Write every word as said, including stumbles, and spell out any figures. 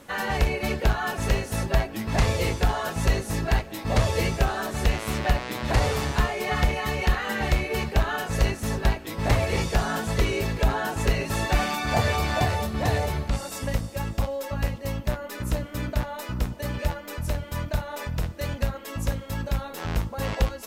Die Gas ist weg, hey, die Gas ist weg, oh, die Gas ist weg, hey, ei, ei, ei, ei, die Gas ist weg, hey, die Gas, die Gas ist weg, hey, hey, hey. Gas lecker over den ganzen Tag, den ganzen Tag, den ganzen Tag, bei uns